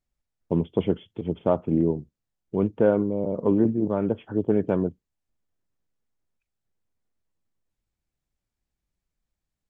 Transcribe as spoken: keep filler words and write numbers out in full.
خمستاشر ستاشر ساعة في اليوم، وانت اوريدي ما عندكش حاجة تانية تعملها.